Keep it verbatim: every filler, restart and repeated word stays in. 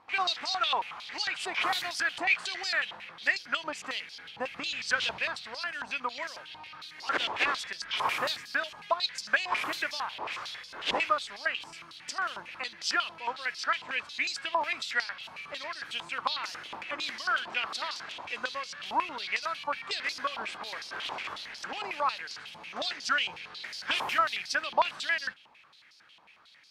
Filippo lights the candles and takes the win. Make no mistake that these are the best riders in the world. One of the fastest, best-built bikes man can devise. They must race, turn, and jump over a treacherous beast of a racetrack in order to survive and emerge on top in the most grueling and unforgiving motorsport. twenty riders, one dream. The journey to the Monster Energy.